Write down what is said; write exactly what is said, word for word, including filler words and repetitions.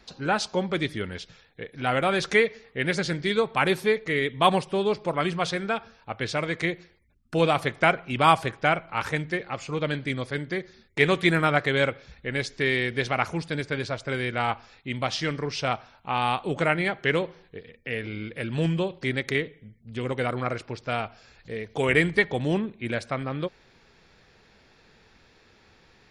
las competiciones. Eh, la verdad es que, en este sentido, parece que vamos todos por la misma senda, a pesar de que pueda afectar y va a afectar a gente absolutamente inocente que no tiene nada que ver en este desbarajuste, en este desastre de la invasión rusa a Ucrania, pero eh, el, el mundo tiene que, yo creo que dar una respuesta eh, coherente, común, y la están dando.